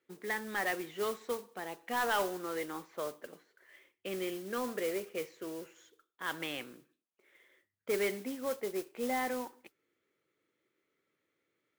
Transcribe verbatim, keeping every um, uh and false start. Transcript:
un plan maravilloso para cada uno de nosotros. En el nombre de Jesús, amén. Te bendigo, te declaro